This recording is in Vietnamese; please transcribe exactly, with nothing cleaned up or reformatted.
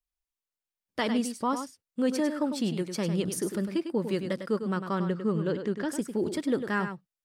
Tại B-Sports, người chơi không chỉ được trải nghiệm sự phấn khích của việc đặt cược mà còn được hưởng lợi từ các dịch vụ chất lượng cao.